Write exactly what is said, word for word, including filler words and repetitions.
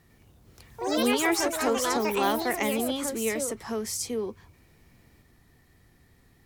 We are supposed to love our enemies. We are supposed to